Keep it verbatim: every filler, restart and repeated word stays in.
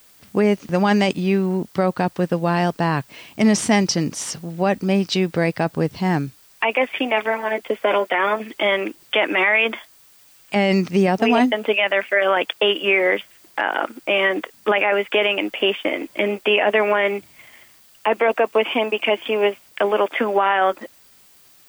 with the one that you broke up with a while back. In a sentence, what made you break up with him? I guess he never wanted to settle down and get married. And the other we one? We had been together for like eight years, um, and like I was getting impatient. And the other one, I broke up with him because he was a little too wild.